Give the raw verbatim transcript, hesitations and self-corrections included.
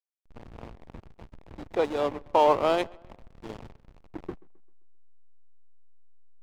You got your report, right? Yeah.